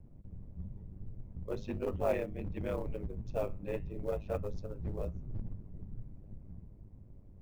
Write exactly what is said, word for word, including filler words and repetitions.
Oes unrhyw rhai yn mynd i mewn yn gyntaf neu ydy'n well aros yn y diwedd?